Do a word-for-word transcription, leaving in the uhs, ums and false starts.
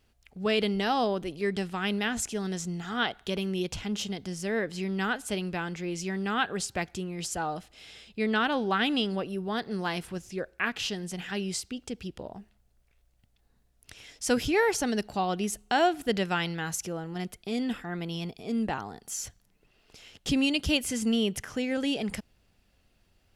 way to know that your divine masculine is not getting the attention it deserves. You're not setting boundaries. You're not respecting yourself. You're not aligning what you want in life with your actions and how you speak to people. So here are some of the qualities of the divine masculine when it's in harmony and in balance. Communicates his needs clearly and